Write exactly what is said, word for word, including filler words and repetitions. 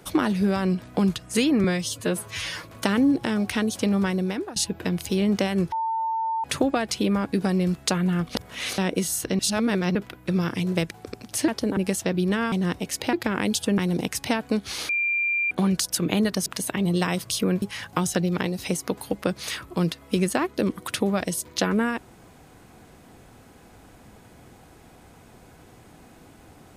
mal hören und sehen möchtest, dann ähm, kann ich dir nur meine Membership empfehlen, denn Oktober-Thema übernimmt Jana. Da ist in Jana Membership immer ein Web, einiges Webinar, einer Expertin, einstündig einem Experten. Und zum Ende des gibt es eine Live-Q und A, außerdem eine Facebook-Gruppe. Und wie gesagt, im Oktober ist Jana